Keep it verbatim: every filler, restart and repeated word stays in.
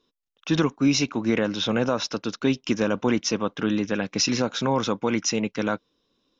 Tüdruku isikukirjeldus on edastatud kõikidele politseipatrullidele, kes lisaks noorsoopolitseinikele